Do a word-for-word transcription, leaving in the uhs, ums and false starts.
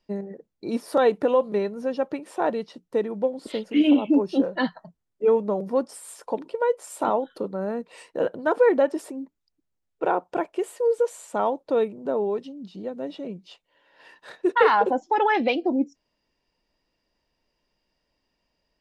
É, isso aí pelo menos eu já pensaria, ti teria o bom senso de falar: "Poxa, eu não vou de s como que vai de salto, né?". Hã, na verdade, assim, pra pra que se usa salto ainda hoje em dia, né, gente? Ah, só se for um evento muito